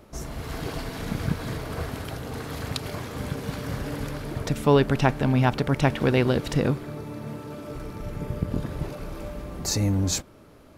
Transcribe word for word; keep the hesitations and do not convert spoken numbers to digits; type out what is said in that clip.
To fully protect them, we have to protect where they live too. It seems